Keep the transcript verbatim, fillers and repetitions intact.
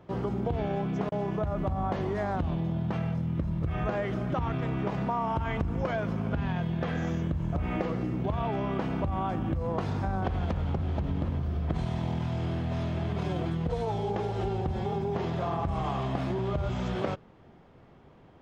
The mortal that I am, they darken your mind with madness and were devoured by your hand. Oh, God, restless.